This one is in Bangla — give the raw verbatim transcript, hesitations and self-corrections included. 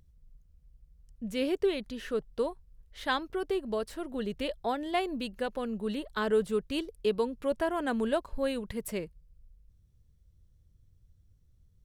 যেহেতু এটি সত্য, সাম্প্রতিক বছরগুলিতে অনলাইন বিজ্ঞাপনগুলি আরও জটিল এবং প্রতারণামূলক হয়ে উঠেছে।